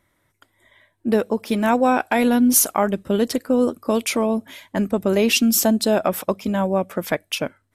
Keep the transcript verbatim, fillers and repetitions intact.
The Okinawa Islands are the political, cultural, and population center of Okinawa Prefecture.